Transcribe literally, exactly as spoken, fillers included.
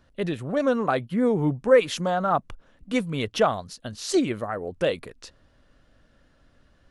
It is women like you who brace men up. Give me a chance and see if I will take it."